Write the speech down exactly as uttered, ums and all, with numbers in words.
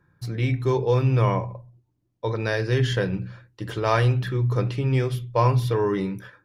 legal owner organization declined to continue sponsoring